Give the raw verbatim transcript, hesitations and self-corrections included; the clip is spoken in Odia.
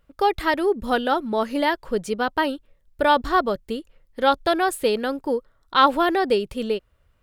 ଙ୍କଠାରୁ ଭଲ ମହିଳା ଖୋଜିବା ପାଇଁ ପ୍ରଭାବତୀ ରତନ ସେନ୍‌ଙ୍କୁ ଆହ୍ୱାନ ଦେଇଥିଲେ ।